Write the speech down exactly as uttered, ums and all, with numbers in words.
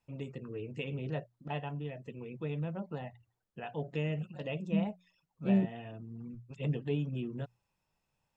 em đi tình nguyện thì em nghĩ là ba năm đi làm tình nguyện của em nó rất là là ok, rất là đáng giá. Và Ừ. ừm, em được đi nhiều nơi,